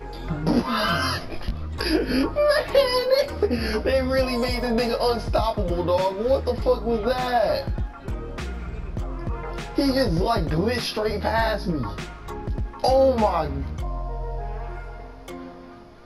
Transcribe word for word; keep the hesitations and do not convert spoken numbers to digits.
Man, they really made this nigga unstoppable, dog. What the fuck was that? He just like glitched straight past me. Oh my